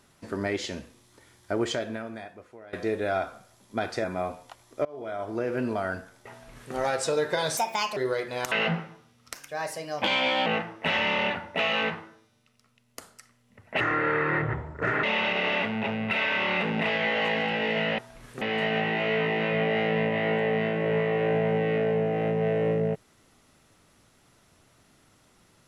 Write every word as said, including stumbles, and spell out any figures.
information. I wish I'd known that before I did uh, my demo. Oh well, live and learn. Alright, so they're kind of set factory right now. Dry signal.